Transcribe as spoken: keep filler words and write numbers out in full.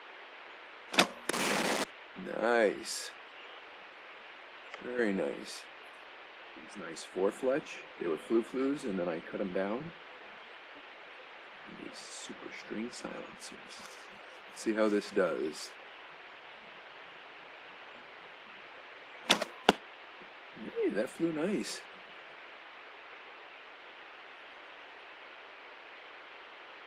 Nice. Very nice. These nice four fletch. They were flu-flus, and then I cut them down. And these super string silencers. Let's see how this does. Hey, that flew nice.